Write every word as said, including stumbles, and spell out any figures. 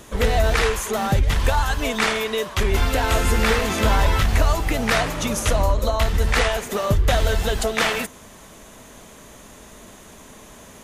Yeah, it's like got me leaning three thousand moons like coconut juice all on the dance floor. Fellas, let your ladies